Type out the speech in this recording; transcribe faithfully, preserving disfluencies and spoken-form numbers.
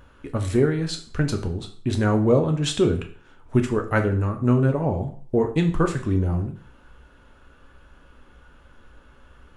of various principles is now well understood, which were either not known at all or imperfectly known